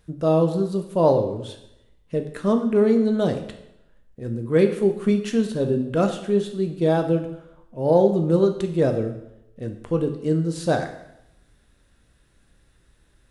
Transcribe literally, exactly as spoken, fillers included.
and thousands of followers had come during the night, and the grateful creatures had industriously gathered all the millet together and put it in the sack.